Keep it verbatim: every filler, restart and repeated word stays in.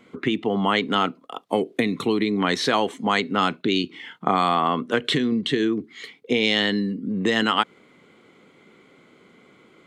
People might not, including myself, might not be uh, attuned to. And then I